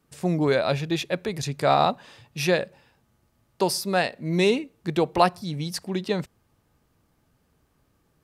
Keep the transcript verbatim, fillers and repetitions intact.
funguje a že když Epic říká, že to jsme my, kdo platí víc kvůli těm